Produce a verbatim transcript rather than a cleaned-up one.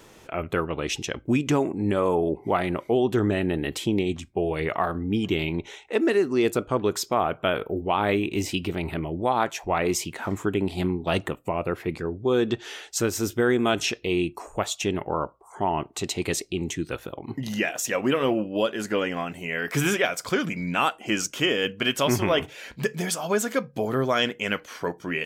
of their relationship. We don't know why an older man and a teenage boy are meeting. Admittedly, it's a public spot, but why is he giving him a watch? Why is he comforting him like a father figure would? So this is very much a question or a prompt to take us into the film. Yes, yeah, we don't know what is going on here because this, yeah, it's clearly not his kid, but it's also mm-hmm. like th- there's always like a borderline inappropriate